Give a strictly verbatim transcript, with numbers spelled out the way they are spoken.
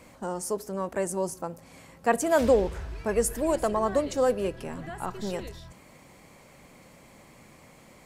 собственного производства. Картина «Долг» повествует о молодом человеке, Ахмед,